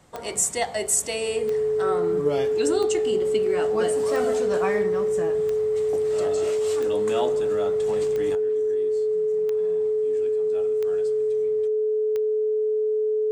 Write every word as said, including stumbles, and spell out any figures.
It, st it stayed, um, right. It was a little tricky to figure out. What's what, the temperature that iron melts at? Uh, it'll melt at around twenty-three hundred.